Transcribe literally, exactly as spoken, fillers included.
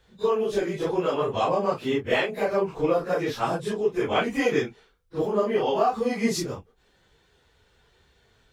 কর্মচারী যখন আমার বাবা মাকে ব্যাংক অ্যাকাউন্ট খোলার কাজে সাহায্য করতে বাড়িতে এলেন, তখন আমি অবাক হয়ে গিয়েছিলাম।